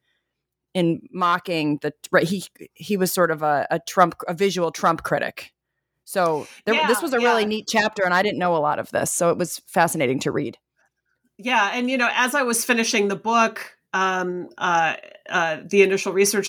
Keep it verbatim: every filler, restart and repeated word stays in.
in mocking the right. He he was sort of a, a Trump, a visual Trump critic. So there, yeah, this was a yeah. really neat chapter, and I didn't know a lot of this, so it was fascinating to read. Yeah, and you know, as I was finishing the book, um, uh, uh, the initial research